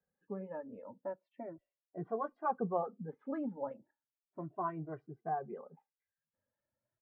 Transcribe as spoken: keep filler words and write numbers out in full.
screen on you. That's true. And so let's talk about the sleeve length from fine versus fabulous.